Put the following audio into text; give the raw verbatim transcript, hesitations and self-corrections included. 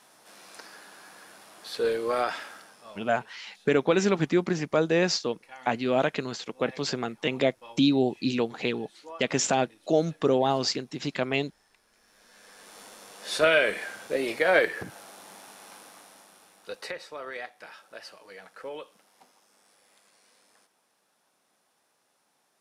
¿verdad? Pero ¿cuál es el objetivo principal de esto? Ayudar a que nuestro cuerpo se mantenga activo y longevo, ya que está comprobado científicamente. So, there you go. The Tesla reactor, that's what we're going to call it.